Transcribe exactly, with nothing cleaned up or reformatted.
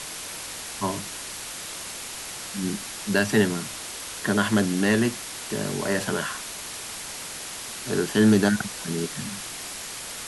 اه. م. ده سينما. كان احمد مالك آه، وآية سماحة. الفيلم ده يعني